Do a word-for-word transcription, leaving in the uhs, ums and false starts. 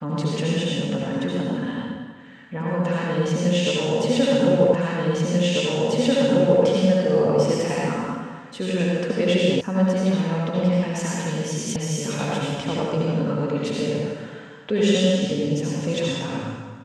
然后就真实的本来就很难。然后他年轻的时候，其实很多我他年轻的时候，其实很多我听那个一些采访，就是特别是演他们经常要冬天和夏天的洗洗，还有什么跳到冰冷的河里之类的，对身体的影响非常大。